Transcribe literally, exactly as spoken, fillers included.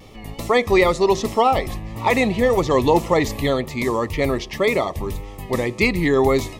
Frankly, I was a little surprised. I didn't hear it was our low price guarantee or our generous trade offers. What I did hear was,